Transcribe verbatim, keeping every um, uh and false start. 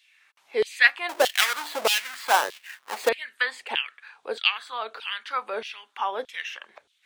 His second but eldest surviving son, the second Viscount, was also a controversial politician.